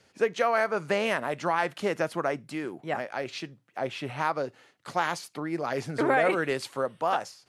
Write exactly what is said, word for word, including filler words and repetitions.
He's like, Joe, I have a van. I drive kids. That's what I do. Yeah. I, I should I should have a class three license or whatever right. it is for a bus.